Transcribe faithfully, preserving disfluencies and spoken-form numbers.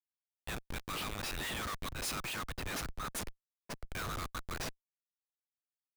Я предложил населению работать сообща в интересах нации, несмотря на разногласия.